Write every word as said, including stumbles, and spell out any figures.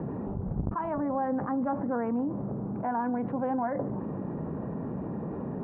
Hi everyone, I'm Jessica Ramey. And I'm Rachel Van Wert.